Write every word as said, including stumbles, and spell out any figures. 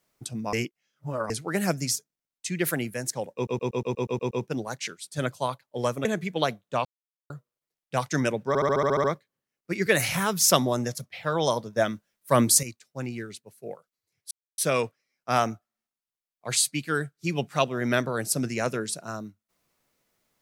tomorrow. We're going to have these two different events called open lectures, ten o'clock, eleven. We're going to have people like Doctor Doctor Middlebrook, but you're going to have someone that's a parallel to them from, say, twenty years before. So um, our speaker, he will probably remember, and some of the others, um,